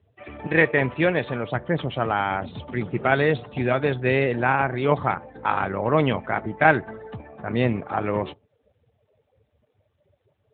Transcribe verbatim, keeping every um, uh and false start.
Retenciones en los accesos a las principales ciudades de La Rioja, a Logroño, capital, también a los